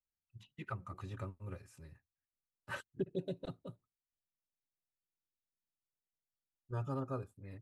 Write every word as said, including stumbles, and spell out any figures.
いちじかんかくじかんぐらいですね。なかなかですね。